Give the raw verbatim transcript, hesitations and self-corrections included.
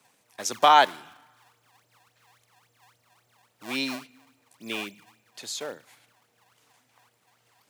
as a body, we need to serve.